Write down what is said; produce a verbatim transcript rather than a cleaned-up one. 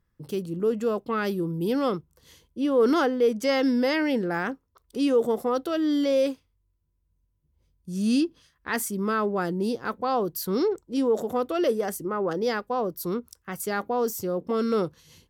ìkejì lójú ọpọ́n ayò mìíràn. Ihò náà lè jẹ́ mẹ́rìnlá. Ihò kọ̀ọ̀kan tó lè yí a sì máa wà ní apá ọ̀tún. Ihò kọ̀ọ̀kan tó lè yí a sì máa wà ní apá ọ̀tún àti apá òsì ọpọ́n náà.